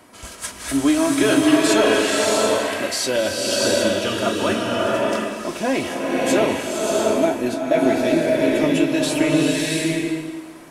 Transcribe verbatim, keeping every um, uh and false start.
And we are good. So, let's uh, just clear some junk out of the way. Okay, so that is everything that comes with this three D